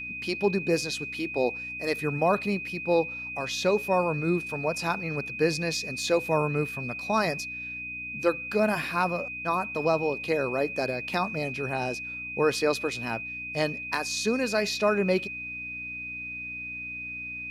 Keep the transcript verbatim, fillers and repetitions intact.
People do business with people. And if your marketing people are so far removed from what's happening with the business and so far removed from the clients, they're going to have a, not the level of care, right, that an account manager has or a salesperson have. And as soon as I started making